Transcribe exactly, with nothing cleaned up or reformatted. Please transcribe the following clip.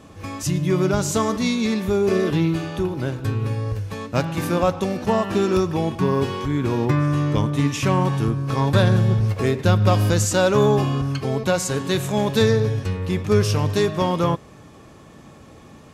Si Dieu veut l'incendie, il veut les ritournelles. À qui fera-t-on croire que le bon populo, quand il chante quand même, est un parfait salaud? Honte à cet effronté qui peut chanter pendant